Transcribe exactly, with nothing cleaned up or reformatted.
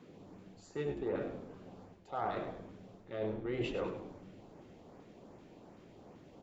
Cynthia, Ty, and Rachel.